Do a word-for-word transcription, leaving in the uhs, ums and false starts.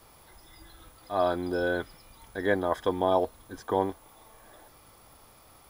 and uh, again after a mile it's gone.